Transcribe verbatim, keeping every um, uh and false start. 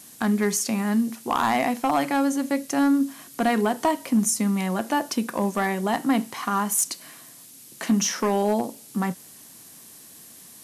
understand why I felt like I was a victim, but I let that consume me. I let that take over. I let my past control my